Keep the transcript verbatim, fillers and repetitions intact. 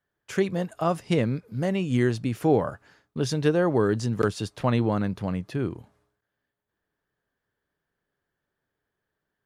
treatment of him many years before. Listen to their words in verses twenty-one and twenty-two.